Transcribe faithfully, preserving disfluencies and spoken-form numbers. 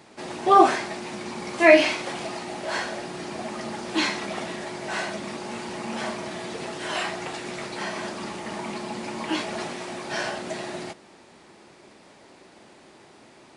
Two, three,